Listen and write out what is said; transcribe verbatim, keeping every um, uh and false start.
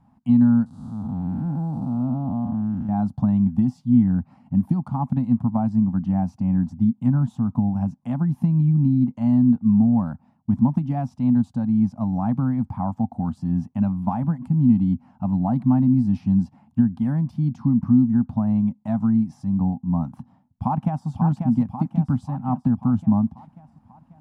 inner jazz playing this year and feel confident improvising over jazz standards, the Inner Circle has everything you need and more. With monthly jazz standard studies, a library of powerful courses, and a vibrant community of like-minded musicians, you're guaranteed to improve your playing every single month. Podcast listeners can get fifty percent off their first month